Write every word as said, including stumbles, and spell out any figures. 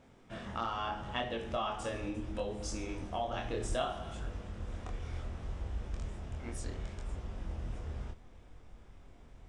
uh, had their thoughts and votes and all that good stuff. Let's see.